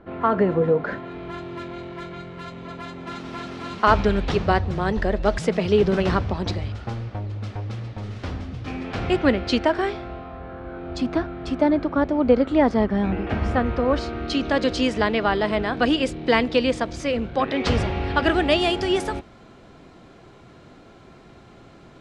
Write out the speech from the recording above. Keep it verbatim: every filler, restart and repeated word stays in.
आ गए वो लोग। आप दोनों की बात मानकर वक्त से पहले ये दोनों यहाँ पहुंच गए। एक मिनट, चीता कहाँ है? चीता? चीता ने तो कहा तो वो डायरेक्टली आ जाएगा यहाँ पे। संतोष, चीता जो चीज लाने वाला है ना, वही इस प्लान के लिए सबसे इम्पोर्टेंट चीज है। अगर वो नहीं आई तो ये सब